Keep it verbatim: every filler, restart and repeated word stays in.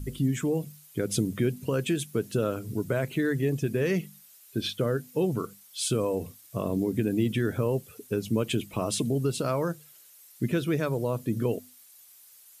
Like usual, got some good pledges, but uh, we're back here again today to start over. So um, we're going to need your help as much as possible this hour because we have a lofty goal.